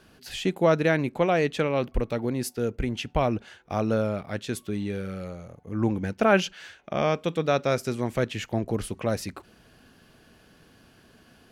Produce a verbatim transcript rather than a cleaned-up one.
și cu Adrian Nicolae, celălalt protagonist principal al acestui lungmetraj. Totodată astăzi vom face și concursul clasic.